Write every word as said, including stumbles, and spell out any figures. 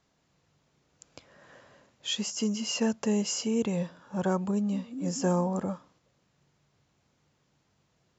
шестидесятая серия рабыня изаура